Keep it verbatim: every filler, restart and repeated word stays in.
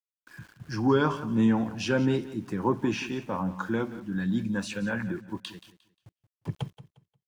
Joueur n'ayant jamais été repêché par un club de la Ligue nationale de hockey.